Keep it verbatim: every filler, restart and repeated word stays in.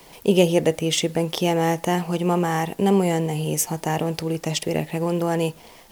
Ige hirdetésében kiemelte, hogy ma már nem olyan nehéz határon túli testvérekre gondolni,